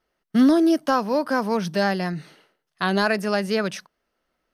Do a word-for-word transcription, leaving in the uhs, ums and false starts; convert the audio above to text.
Но не того, кого ждали. Она родила девочку.